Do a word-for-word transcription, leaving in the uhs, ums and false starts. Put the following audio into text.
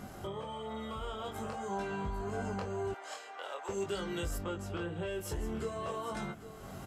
نبودم نسبت بهت انگار